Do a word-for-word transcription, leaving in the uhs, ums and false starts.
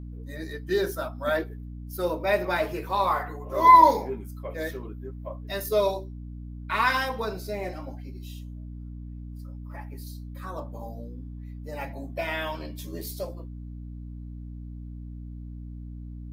it, it did something, right? So imagine if I hit hard, it would oh, boom. Goodness, okay? Shoulder did pop in. And so I wasn't saying I'm gonna hit his shoulder, it's gonna crack his collarbone, then I go down into his shoulder.